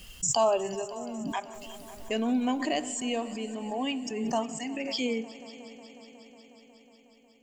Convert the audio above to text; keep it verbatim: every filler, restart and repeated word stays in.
histórias. Eu não, eu não, não cresci ouvindo muito, então sempre que